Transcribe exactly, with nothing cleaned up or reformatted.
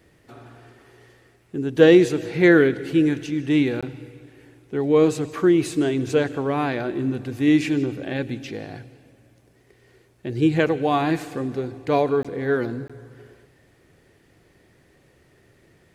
In the days of Herod, king of Judea, there was a priest named Zechariah in the division of Abijah. And he had a wife from the daughter of Aaron.